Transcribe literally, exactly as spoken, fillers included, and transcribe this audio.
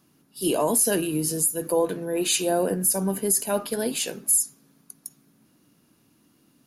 He also uses the golden ratio in some of his calculations.